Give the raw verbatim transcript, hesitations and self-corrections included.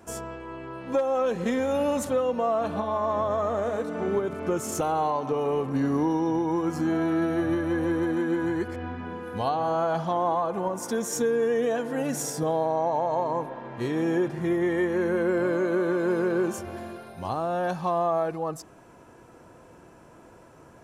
The hills fill my heart with the sound of music. My heart wants to sing every song it hears. My heart wants